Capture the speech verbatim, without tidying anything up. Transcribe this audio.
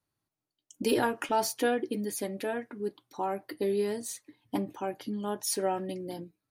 They are clustered in the center with park areas and parking lots surrounding them.